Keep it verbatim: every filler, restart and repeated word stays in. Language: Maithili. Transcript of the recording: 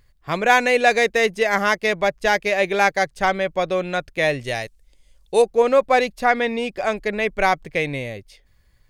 हमरा नहि लगैत अछि जे अहाँकेँ बच्चाकेँ अगिला कक्षामे पदोन्नत कयल जायत। ओ कोनो परीक्षामे नीक अङ्क नहि प्राप्त कयने अछि।